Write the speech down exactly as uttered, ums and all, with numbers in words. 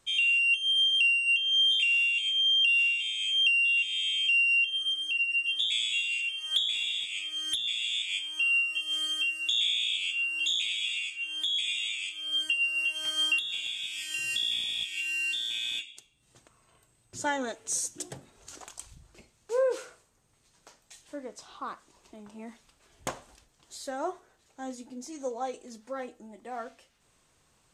Silenced. Woo! It gets hot in here. So, as you can see, the light is bright in the dark.